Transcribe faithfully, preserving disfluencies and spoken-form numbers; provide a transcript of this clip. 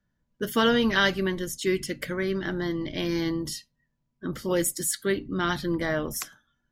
The following argument is due to Karim Amin and employs discrete martingales.